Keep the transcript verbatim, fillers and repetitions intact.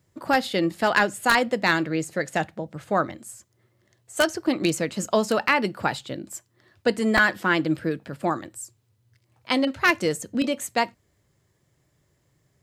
question fell outside the boundaries for acceptable performance. Subsequent research has also added questions, but did not find improved performance. And in practice, we'd expect